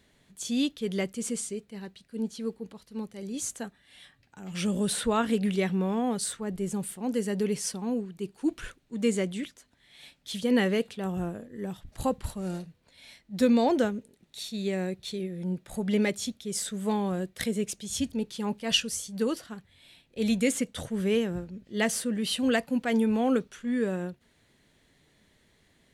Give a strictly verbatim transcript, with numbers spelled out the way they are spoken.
et de la T C C, thérapie cognitivo-comportementaliste. Alors, je reçois régulièrement soit des enfants, des adolescents ou des couples ou des adultes qui viennent avec leur, leur propre euh, demande, qui, euh, qui est une problématique qui est souvent euh, très explicite, mais qui en cache aussi d'autres. Et l'idée, c'est de trouver euh, la solution, l'accompagnement le plus, euh,